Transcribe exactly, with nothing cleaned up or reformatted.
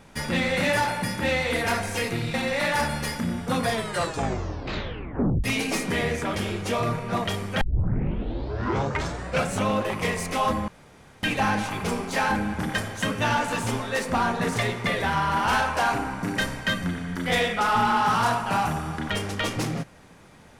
Nera, nera, sei nera, come il carbone, distesa ogni giorno tra sole che scoppia, ti lasci bruciare, sul naso e sulle spalle sei pelata, che matta.